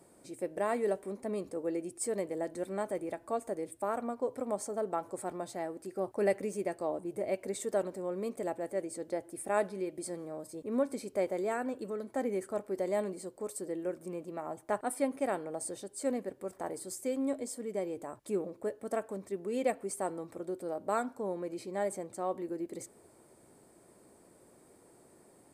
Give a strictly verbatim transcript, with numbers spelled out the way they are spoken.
di febbraio l'appuntamento con l'edizione della giornata di raccolta del farmaco promossa dal Banco Farmaceutico. Con la crisi da Covid è cresciuta notevolmente la platea dei soggetti fragili e bisognosi. In molte città italiane i volontari del Corpo Italiano di Soccorso dell'Ordine di Malta affiancheranno l'associazione per portare sostegno e solidarietà. Chiunque potrà contribuire acquistando un prodotto da banco o un medicinale senza obbligo di prescrizione.